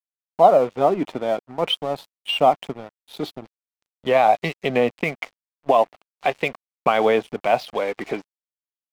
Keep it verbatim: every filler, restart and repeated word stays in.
a lot of value to that, much less shock to the system. Yeah, and I think, well, I think my way is the best way because